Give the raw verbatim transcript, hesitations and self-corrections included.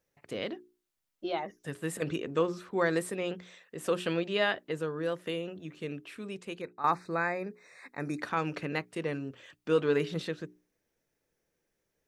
Yes. Just listen, those who are listening, the social media is a real thing. You can truly take it offline and become connected and build relationships with